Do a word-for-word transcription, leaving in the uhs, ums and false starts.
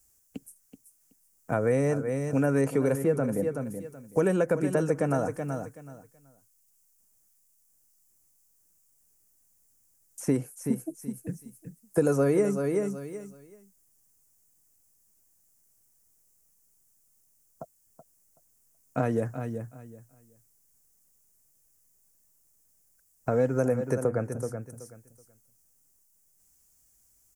A ver, una de geografía también. ¿Cuál es la capital de Canadá? Sí, sí, sí. ¿Te lo sabías? Ah, ya, ah, ya. A ver, dale, te tocan, te tocan.